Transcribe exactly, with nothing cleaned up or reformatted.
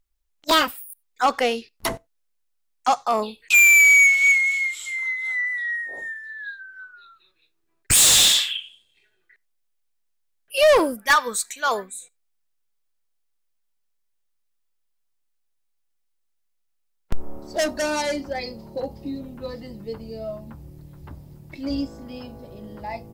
Yes. Okay. Uh-oh. Phew, that was close. So guys, I hope you enjoyed this video. Please leave a like